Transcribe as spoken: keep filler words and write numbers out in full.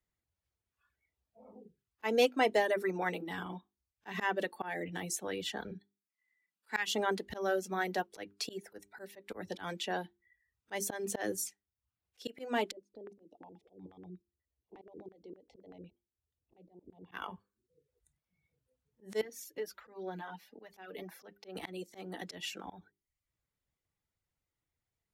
I make my bed every morning now, a habit acquired in isolation. Crashing onto pillows lined up like teeth with perfect orthodontia, my son says, "Keeping my distance is awful, Mom. I don't want to do it today. I don't know how." This is cruel enough without inflicting anything additional.